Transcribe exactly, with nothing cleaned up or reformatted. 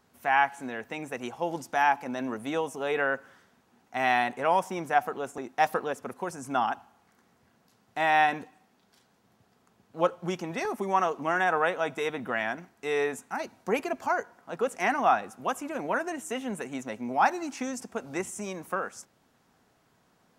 facts, and there are things that he holds back and then reveals later. And it all seems effortlessly, effortless, but of course it's not. And what we can do if we want to learn how to write like David Grann is, all right, break it apart. Like, let's analyze. What's he doing? What are the decisions that he's making? Why did he choose to put this scene first?